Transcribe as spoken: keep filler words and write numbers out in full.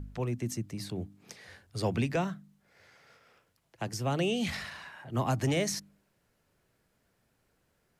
politici tí sú z obliga, takzvaný. No a dnes